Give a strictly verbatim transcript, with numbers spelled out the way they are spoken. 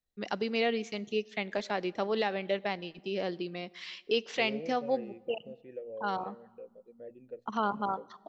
मैं- अभी मेरा रिसेंटली एक फ्रेंड का शादी था, वो लैवेंडर पहनी थी हल्दी में। एक फ्रेंड ओ था वो भाई, बुके। कितना सही लगा होगा हाँ लेवेंडर, मैं तो इमेजिन कर सकता हाँ हूँ हाँ। मतलब।